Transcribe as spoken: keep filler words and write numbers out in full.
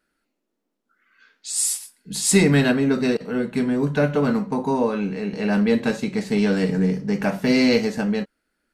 Sí, mira, a mí lo que, lo que me gusta harto, bueno, un poco el, el- el ambiente así, qué sé yo, de, de, de cafés, ese ambiente